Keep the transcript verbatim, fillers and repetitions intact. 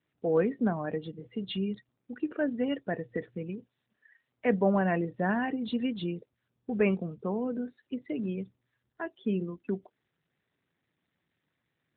pois, na hora de decidir o que fazer para ser feliz, é bom analisar e dividir o bem com todos e seguir aquilo que o